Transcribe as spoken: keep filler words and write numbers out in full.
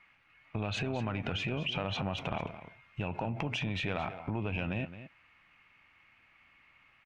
La seua meritació serà semestral i el còmput s'iniciarà l'u de gener